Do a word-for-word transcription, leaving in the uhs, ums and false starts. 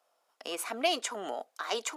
이 삼 레인 총무, 아, 이 총